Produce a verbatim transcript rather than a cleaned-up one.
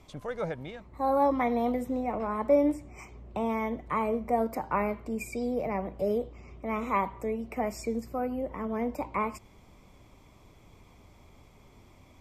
Before you go ahead, Mia. Hello, my name is Mia Robbins, and I go to R F D C, and I'm eight, and I have three questions for you. I wanted to ask